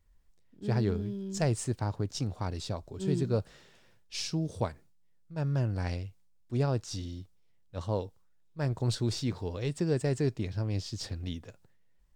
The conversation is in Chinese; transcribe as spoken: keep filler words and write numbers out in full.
所以它有再次发挥净化的效果、嗯、所以这个舒缓慢慢来，不要急，然后慢工出细活，诶，这个在这个点上面是成立的。